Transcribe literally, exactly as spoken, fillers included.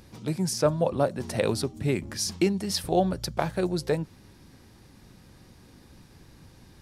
looking somewhat like the tails of pigs. In this form, tobacco was then